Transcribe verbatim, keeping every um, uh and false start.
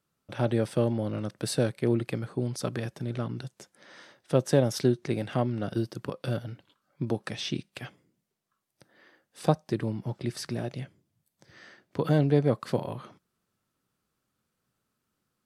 hade jag förmånen att besöka olika missionsarbeten i landet för att sedan slutligen hamna ute på ön Boca Chica. Fattigdom och livsglädje. På ön blev jag kvar.